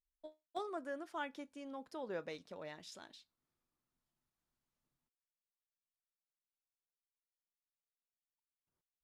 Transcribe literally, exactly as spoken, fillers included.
olmadığını fark ettiğin nokta oluyor belki o yaşlar.